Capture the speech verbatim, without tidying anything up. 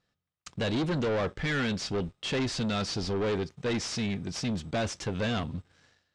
that even though our parents will chasten us as a way that they see that seems best to them,